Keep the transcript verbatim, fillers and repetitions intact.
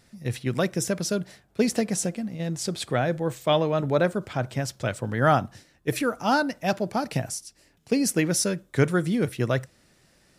If you like this episode, please take a second and subscribe or follow on whatever podcast platform you're on. If you're on Apple Podcasts, please leave us a good review if you like.